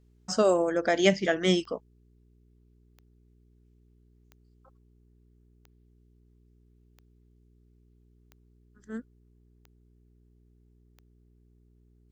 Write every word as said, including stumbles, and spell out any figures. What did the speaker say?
caso, lo que haría es ir al médico. Ujú.